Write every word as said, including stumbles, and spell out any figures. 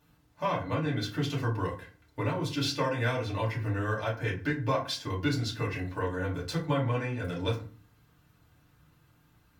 Hi, my name is Christopher Brook. When I was just starting out as an entrepreneur, I paid big bucks to a business coaching program that took my money and then left